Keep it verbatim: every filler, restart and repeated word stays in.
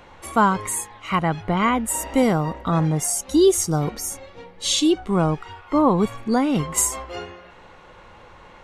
Fox had a bad spill on the ski slopes. She broke both legs.